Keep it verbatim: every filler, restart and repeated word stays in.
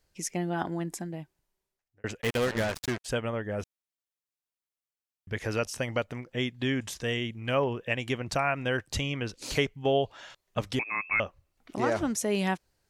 He's going to go out and win Sunday. There's eight other guys, too, seven other guys. Because that's the thing about them eight dudes. They know any given time their team is capable of getting up. A lot yeah. of them say you have